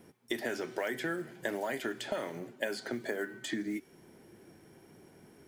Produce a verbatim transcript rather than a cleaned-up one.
It has a brighter and lighter tone as compared to the